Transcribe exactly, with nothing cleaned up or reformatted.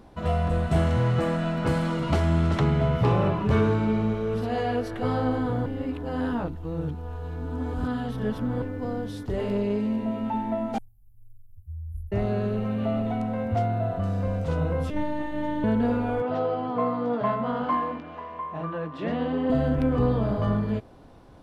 General am I, and a general only.